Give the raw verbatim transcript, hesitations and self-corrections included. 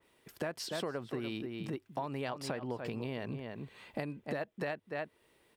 If that's, that's sort of, sort the, of the, the on the outside, on the outside looking, looking in, in, and that that that